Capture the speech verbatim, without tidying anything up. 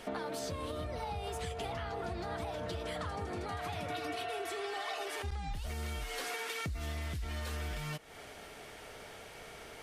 I'm shameless, get out of my head, get out of my head and into my, into my